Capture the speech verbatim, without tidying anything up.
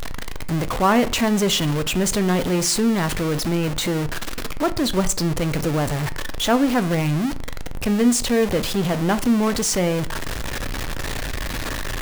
and the quiet transition which Mister Knightley soon afterwards made to, "What does Weston think of the weather? Shall we have rain?" convinced her that he had nothing more to say